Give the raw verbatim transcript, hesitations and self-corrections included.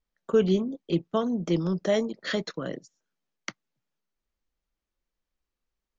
Collines et pentes des montagnes crétoises.